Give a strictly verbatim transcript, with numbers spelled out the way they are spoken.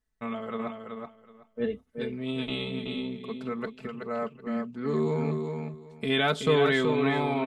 No, la verdad, la verdad, la verdad. Very, En very. mi contra Lucky Rap Blue era sobre uno